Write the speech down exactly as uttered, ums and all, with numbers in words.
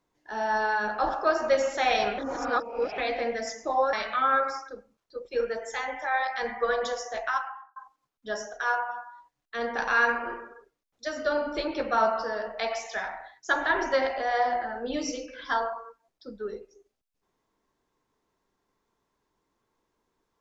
Uh, of course, the same. It's not creating the spot, my arms to, to feel the center and going just up, just up, and um, just don't think about uh, extra. Sometimes the uh, music helps to do it.